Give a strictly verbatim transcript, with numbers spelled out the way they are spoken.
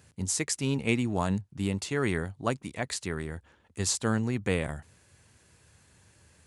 In sixteen eighty-one, the interior, like the exterior, is sternly bare.